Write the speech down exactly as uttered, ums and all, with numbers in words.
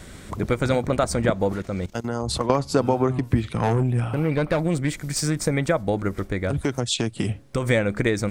Depois fazer uma plantação de abóbora também. Ah, não, só gosto de abóbora que pisca. Olha. Se eu não me engano, tem alguns bichos que precisam de semente de abóbora pra pegar. Olha o que eu achei aqui. Tô vendo, Cres.